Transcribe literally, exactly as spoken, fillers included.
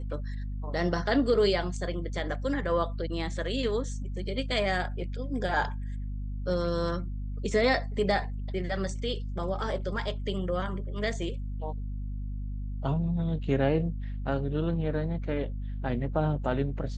gitu. Dan bahkan guru yang sering bercanda pun ada waktunya serius gitu. Jadi kayak itu enggak uh, istilahnya tidak tidak mesti bahwa ah itu mah acting doang gitu. Enggak sih. Ah, kirain aku dulu ngiranya kayak ah ini pak paling pers